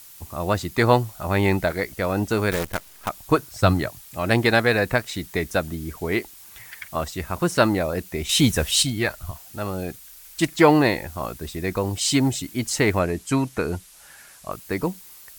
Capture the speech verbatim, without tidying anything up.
啊，我是德峰啊，欢迎大家交阮做伙来读学佛三要哦。咱今仔要来读是第十二回哦，是学佛三要的第四十四啊。哈、哦，那么这种呢，哈、哦，就是咧讲心是一切法的主德哦。就是讲